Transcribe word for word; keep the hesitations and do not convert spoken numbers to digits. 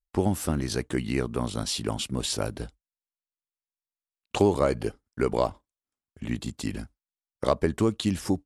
pour enfin les accueillir dans un silence maussade. « Trop raide, le bras, lui dit-il. Rappelle-toi qu'il faut